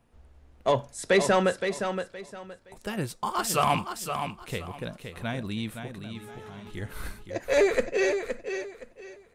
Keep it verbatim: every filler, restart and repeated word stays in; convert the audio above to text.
Oh, space oh, helmet, space helmet, space helmet. Space that is awesome. That is awesome. Okay, well, can I, can I leave? Can I leave behind here? here?